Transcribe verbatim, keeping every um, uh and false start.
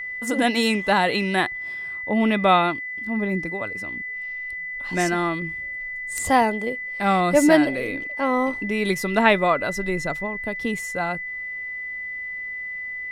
Så den är inte här inne. Och hon är bara, hon vill inte gå liksom. Men alltså, um, Sandy. Ja, ja Sandy. Men, ja. Det är liksom, det här är vardag. Alltså det är så här, folk har kissat.